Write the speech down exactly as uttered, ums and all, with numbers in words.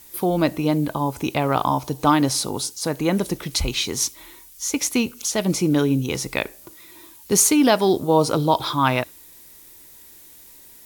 form at the end of the era of the dinosaurs, so at the end of the Cretaceous, sixty, seventy million years ago. The sea level was a lot higher.